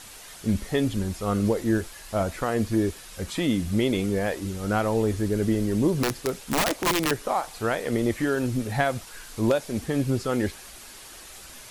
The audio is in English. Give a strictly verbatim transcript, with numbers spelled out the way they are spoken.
impingements on what you're uh, trying to achieve, meaning that, you know, not only is it going to be in your movements, but likely in your thoughts, right? I mean, if you have less impingements on your